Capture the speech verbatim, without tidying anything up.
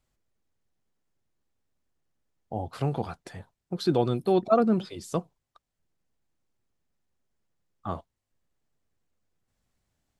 어, 그런 것 같아. 혹시 너는 또 다른 음식 있어? 아,